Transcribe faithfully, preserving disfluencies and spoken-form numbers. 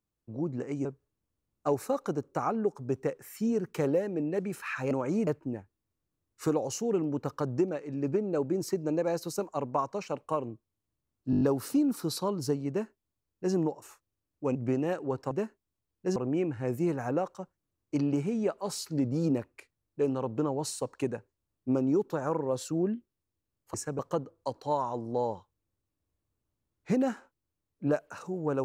موجود لأي أو فاقد التعلق بتأثير كلام النبي في حياتنا في العصور المتقدمة اللي بيننا وبين سيدنا النبي عليه الصلاة والسلام أربعتاشر قرن. لو في انفصال زي ده لازم نقف، والبناء وده لازم ترميم هذه العلاقة اللي هي أصل دينك، لأن ربنا وصى بكده: من يطع الرسول فقد أطاع الله. هنا لا، هو لو